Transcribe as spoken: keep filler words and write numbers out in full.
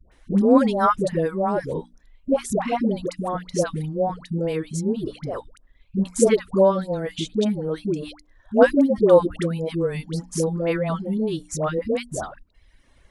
The morning after her arrival, Hester, happening to find herself in want of Mary's immediate help, instead of calling her as she generally did, opened the door between their rooms and saw Mary on her knees by her bedside.